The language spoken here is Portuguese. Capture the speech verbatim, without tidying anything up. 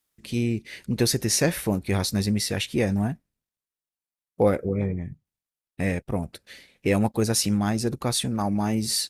Que. Não tenho certeza se é funk, o Racionais M C acho que é, não é? Ou é, ou é, é, pronto. É uma coisa assim mais educacional, mais